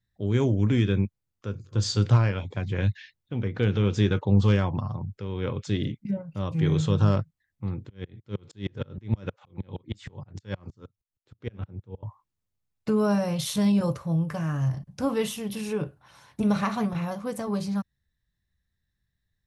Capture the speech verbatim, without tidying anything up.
无忧无虑的的的时代了，感觉就每个人都有自己的工作要忙，都有自己呃，比如说嗯，他嗯对，都有自己的另外的朋友一起玩，这样子就变了很多。对，深有同感。特别是就是你们还好，你们还会在微信上。